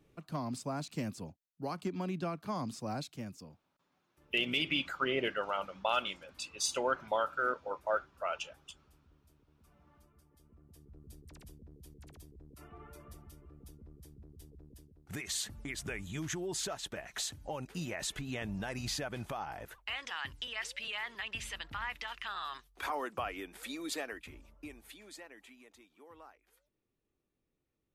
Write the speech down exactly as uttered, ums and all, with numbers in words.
dot com slash cancel. rocketmoney.com slash cancel. They may be created around a monument, historic marker, or art project. This is The Usual Suspects on E S P N ninety-seven point five. And on E S P N ninety-seven point five dot com. Powered by Infuse Energy. Infuse energy into your life.